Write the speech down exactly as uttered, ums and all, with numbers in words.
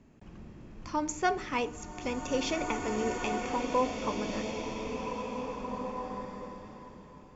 Thomson Heights, Plantation Avenue and Punggol Promenade.